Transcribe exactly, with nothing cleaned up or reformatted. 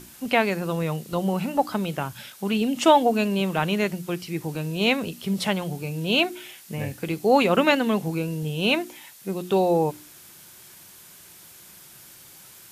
함께하게 돼서 너무, 영, 너무 행복합니다. 우리 임초원 고객님, 라니네 등불티비 고객님, 김찬용 고객님, 네, 네. 그리고 여름의 눈물 고객님, 그리고 또